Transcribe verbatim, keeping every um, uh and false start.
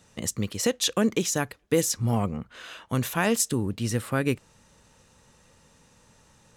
ist Miki Sitsch und ich sag bis morgen. Und falls du diese Folge